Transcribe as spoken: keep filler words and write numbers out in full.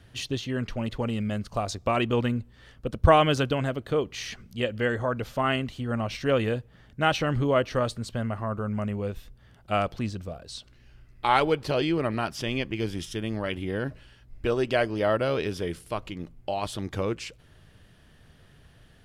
this year in twenty twenty in men's classic bodybuilding, but the problem is I don't have a coach, yet very hard to find here in Australia. Not sure who I trust and spend my hard-earned money with. Uh, please advise. I would tell you, and I'm not saying it because he's sitting right here, Billy Gagliardo is a fucking awesome coach.